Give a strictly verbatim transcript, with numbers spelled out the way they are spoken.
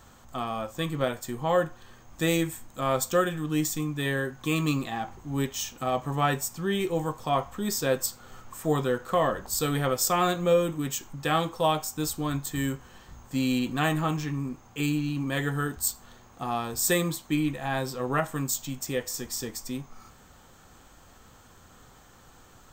uh, think about it too hard. They've uh, started releasing their gaming app, which uh, provides three overclock presets for their cards. So we have a silent mode, which downclocks this one to the nine hundred eighty megahertz, uh, same speed as a reference G T X six sixty.